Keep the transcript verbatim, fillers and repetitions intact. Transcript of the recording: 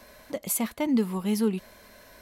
Certaines de vos résolutions